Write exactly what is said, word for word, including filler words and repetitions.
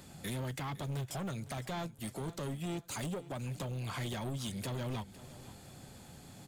呢一位嘉賓呢，可能大家如果對於體育運動係有研究有留